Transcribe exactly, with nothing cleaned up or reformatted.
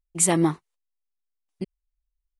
Examen.